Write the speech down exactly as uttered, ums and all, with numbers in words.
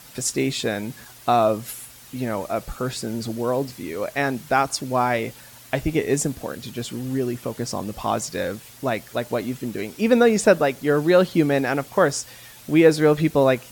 manifestation of, you know, a person's worldview. And that's why I think it is important to just really focus on the positive, like like what you've been doing, even though you said like you're a real human. And of course, we as real people, like